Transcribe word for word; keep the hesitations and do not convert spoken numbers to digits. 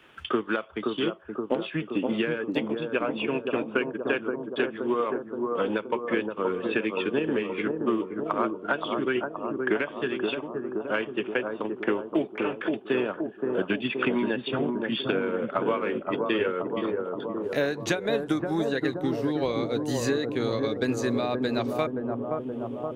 peuvent l'apprécier. Ensuite, il y a des considérations qui ont fait que tel ou tel joueur euh, n'a pas pu être euh, sélectionné, mais je peux assurer que la sélection a été faite sans qu'aucun critère de discrimination puisse euh, avoir été euh, euh, Jamel Debbouze, il y a quelques jours, euh, disait que Benzema, Ben Arfa